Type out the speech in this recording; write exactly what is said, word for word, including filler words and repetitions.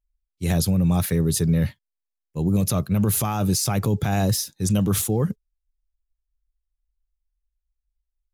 He has one of my favorites in there. But we're going to talk. Number five is Psycho Pass. His number four